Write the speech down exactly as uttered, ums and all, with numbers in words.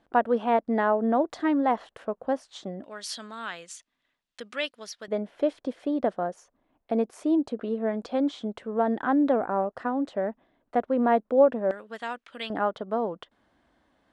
But we had now no time left for question or surmise. The brig was within fifty feet of us, and it seemed to be her intention to run under our counter, that we might board her without putting out a boat.